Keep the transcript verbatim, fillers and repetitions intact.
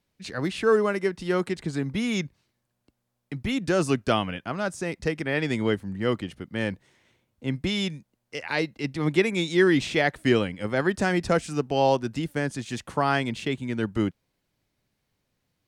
are we sure we want to give it to Jokic? Because Embiid, Embiid does look dominant. I'm not saying taking anything away from Jokic, but man, Embiid, I, it, I'm getting an eerie Shaq feeling of every time he touches the ball, the defense is just crying and shaking in their boots.